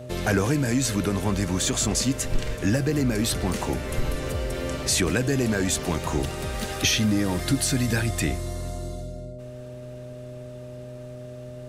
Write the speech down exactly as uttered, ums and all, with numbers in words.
Alors Emmaüs vous donne rendez-vous sur son site label emmaüs point co. Sur label emmaüs point co, chiner en toute solidarité.